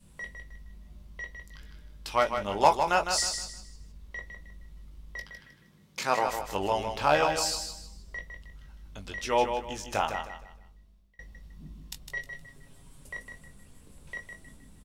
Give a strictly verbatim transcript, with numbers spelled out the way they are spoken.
Tighten the lock nuts, cut off the long tails, and the job is done.